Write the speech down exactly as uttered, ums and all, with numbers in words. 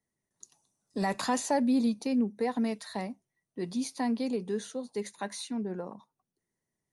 La traçabilité nous permettrait de distinguer les deux sources d'extraction de l'or.